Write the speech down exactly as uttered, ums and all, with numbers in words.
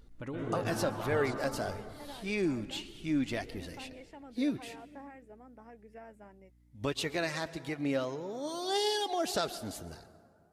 But all oh, that's a very, that's a huge, huge accusation. Huge. But you're going to have to give me a little more substance than that.